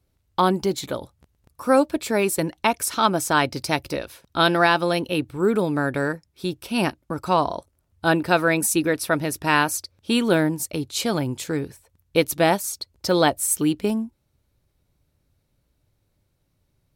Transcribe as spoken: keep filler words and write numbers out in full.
On digital, Crowe portrays an ex-homicide detective unraveling a brutal murder he can't recall. Uncovering secrets from his past, he learns a chilling truth. It's best to let sleeping